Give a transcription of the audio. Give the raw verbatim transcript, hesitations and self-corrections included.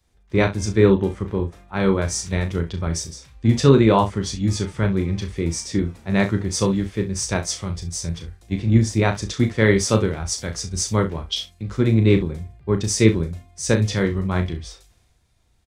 The app is available for both iOS and Android devices. The utility offers a user-friendly interface too, and aggregates all your fitness stats front and center. You can use the app to tweak various other aspects of the smartwatch, including enabling or disabling sedentary reminders.